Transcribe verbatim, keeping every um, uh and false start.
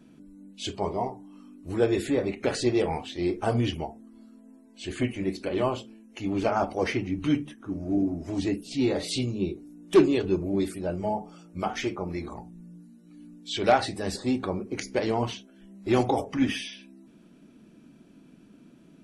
Cependant, vous l'avez fait avec persévérance et amusement. Ce fut une expérience qui vous a rapproché du but que vous vous étiez assigné, tenir debout et finalement marcher comme les grands. Cela s'est inscrit comme expérience et encore plus